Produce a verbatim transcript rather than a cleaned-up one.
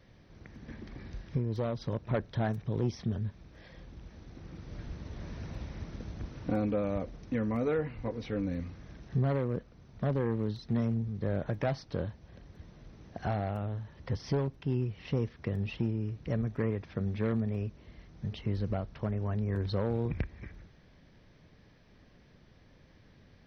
He was also a part-time policeman. And uh, your mother, what was her name? Her mother, mother was named uh, Augusta uh, Kasilke Schäfgen. She emigrated from Germany when she was about twenty-one years old.